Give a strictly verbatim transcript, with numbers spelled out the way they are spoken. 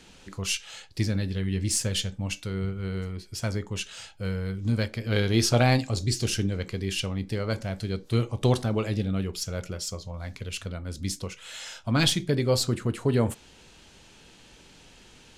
tizenegyre ugye visszaesett most százalékos növeke, részarány, az biztos, hogy növekedésre van ítélve, tehát hogy a, a tortából egyre nagyobb szelet lesz az online kereskedelem, ez biztos. A másik pedig az, hogy, hogy hogyan